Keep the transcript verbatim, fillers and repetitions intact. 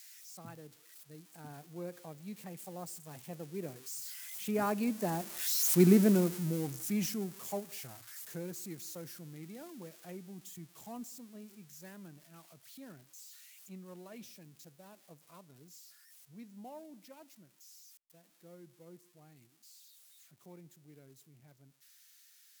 cited the uh, work of U K philosopher Heather Widdows. She argued that we live in a more visual culture, courtesy of social media. We're able to constantly examine our appearance in relation to that of others with moral judgments that go both ways. According to Widdows, we have an